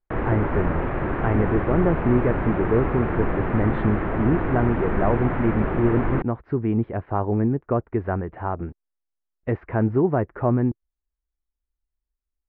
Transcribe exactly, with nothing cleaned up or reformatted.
einzeln. Eine besonders negative Wirkung trifft es Menschen, die nicht lange ihr Glaubensleben führen und noch zu wenig Erfahrungen mit Gott gesammelt haben. Es kann so weit kommen,